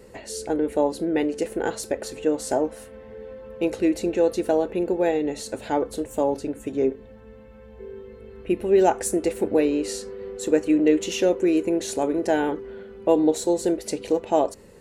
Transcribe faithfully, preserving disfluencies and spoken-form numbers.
and involves many different aspects of yourself, including your developing awareness of how it's unfolding for you. People relax in different ways, so whether you notice your breathing slowing down or muscles in particular parts